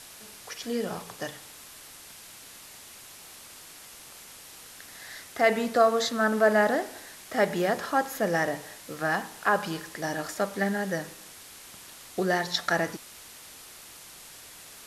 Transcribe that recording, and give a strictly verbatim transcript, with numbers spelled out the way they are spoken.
kuchliroqdir. Tabiiy tovush manbalari tabiat hodisalari va obyektlari hisoblanadi. Ular chiqaradigan